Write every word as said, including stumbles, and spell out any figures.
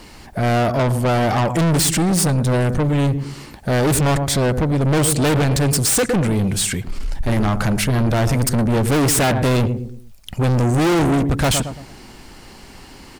uh, of uh, our industries, and uh, probably, uh, if not, uh, probably the most labor-intensive secondary industry in our country. And I think it's going to be a very sad day when the real repercussion